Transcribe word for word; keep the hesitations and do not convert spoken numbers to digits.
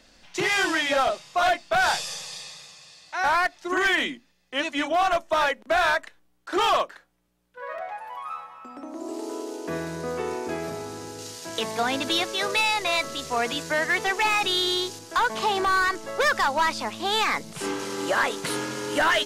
Tyria, fight back! Act three, if you want to fight back, cook! It's going to be a few minutes before these burgers are ready. Okay, Mom, we'll go wash our hands. Yikes, yikes.